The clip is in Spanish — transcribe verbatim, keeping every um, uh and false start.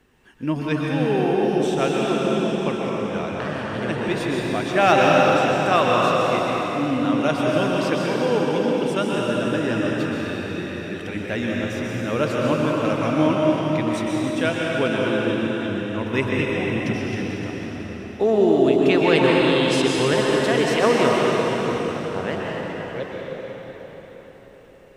Nos dejó un saludo muy particular, una especie de fallada, asustado, así que un abrazo enorme. Se acordó minutos antes de la medianoche del treinta y uno, así que un abrazo enorme para Ramón, que nos escucha, bueno, en el nordeste con muchos oyentes también. Uy, qué bueno. ¿Y se podrá escuchar ese audio?